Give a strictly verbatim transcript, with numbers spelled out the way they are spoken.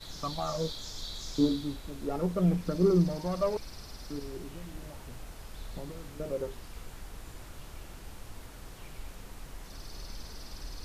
طبعا يعني ممكن نستغل الموضوع ده في موضوع الزنا ده.